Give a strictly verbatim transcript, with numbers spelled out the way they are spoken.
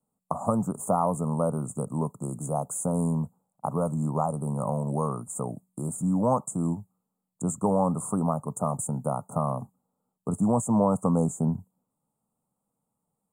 a hundred thousand letters that look the exact same. I'd rather you write it in your own words. So if you want to, just go on to free michael thompson dot com. But if you want some more information,